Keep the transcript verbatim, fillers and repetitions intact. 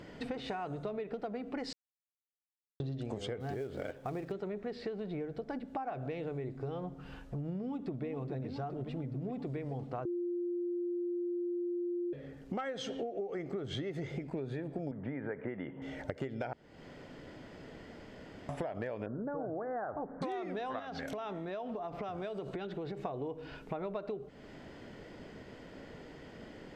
fechado. Então, o americano também precisa de dinheiro. Com certeza, né? é. O americano também precisa de dinheiro. Então, está de parabéns o americano. É muito bem muito organizado, bem, muito um time bem, muito, muito bem montado. Mas, o, o, inclusive, inclusive, como diz aquele, aquele da Flamel, né? Não é a Flamel, é a Flamel, a Flamel do pênalti que você falou. Flamel bateu